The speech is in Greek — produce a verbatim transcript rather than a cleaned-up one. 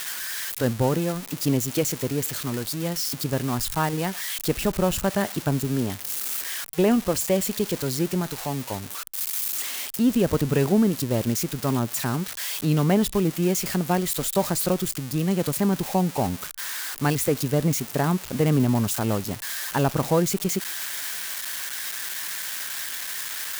Το εμπόριο, οι κινεζικές εταιρείες τεχνολογίας, η κυβερνοασφάλεια και πιο πρόσφατα η πανδημία. Πλέον προσθέθηκε και το ζήτημα του Χονγκ Κονγκ. Ήδη από την προηγούμενη κυβέρνηση του Ντόναλντ Τραμπ, οι Ηνωμένες Πολιτείες είχαν βάλει στο στόχαστρό τους την Κίνα για το θέμα του Χονγκ Κονγκ. Μάλιστα η κυβέρνηση Τραμπ δεν έμεινε μόνο στα λόγια, αλλά προχώρησε και σε